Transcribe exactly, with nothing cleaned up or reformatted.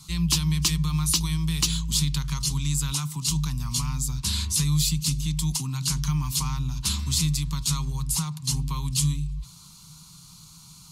Mja mebeba maskwembe, ushaitaka kuuliza alafu tukanyamaza. Sai ushiki kitu unaka kama fala, ushajipata WhatsApp group au ujui.